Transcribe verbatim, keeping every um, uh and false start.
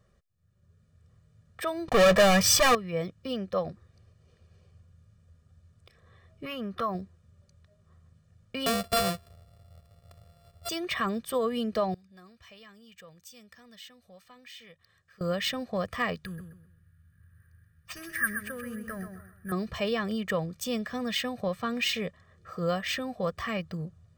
中国的校园运动，运动，运动，经常做运动能培养一种健康的生活方式和生活态度。经常做运动能培养一种健康的生活方式和生活态度。